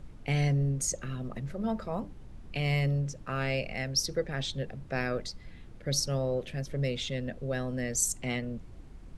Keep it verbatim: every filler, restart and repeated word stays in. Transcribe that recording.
And um, I'm from Hong Kong, and I am super passionate about personal transformation, wellness, and